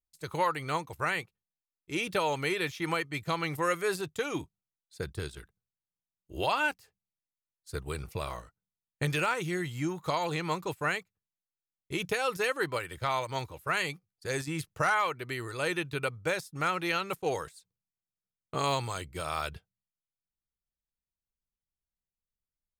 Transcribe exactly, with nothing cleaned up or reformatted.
according to Uncle Frank. He told me that she might be coming for a visit, too," said Tizard. "What?" said Windflower. "And did I hear you call him Uncle Frank?" "He tells everybody to call him Uncle Frank. Says he's proud to be related to the best Mountie on the force." "Oh, my God."